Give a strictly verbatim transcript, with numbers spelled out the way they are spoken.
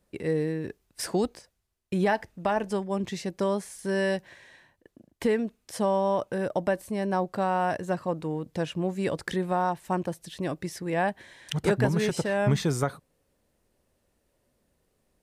yy, wschód i jak bardzo łączy się to z tym, co obecnie nauka Zachodu też mówi, odkrywa, fantastycznie opisuje. No tak, i okazuje my się... To, my się zach-